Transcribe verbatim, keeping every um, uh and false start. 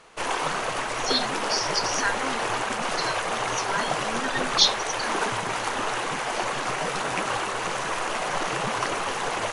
Sie wuchs zusammen mit Mutter und zwei jüngeren Geschwistern auf.